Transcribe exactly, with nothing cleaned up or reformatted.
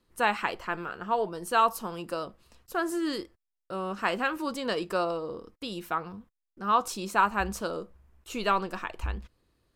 在海滩嘛，然后我们是要从一个算是呃海滩附近的一个地方，然后骑沙滩车去到那个海滩。